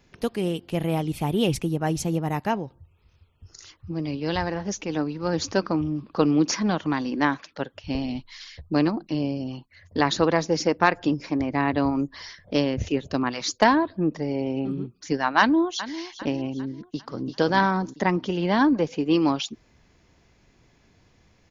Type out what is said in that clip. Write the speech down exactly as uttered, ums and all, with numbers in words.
que, que realizaríais, que lleváis a llevar a cabo. Bueno, yo la verdad es que lo vivo esto con, con mucha normalidad, porque, bueno, eh, las obras de ese parking generaron eh, cierto malestar entre uh-huh. ciudadanos eh, y con toda tranquilidad decidimos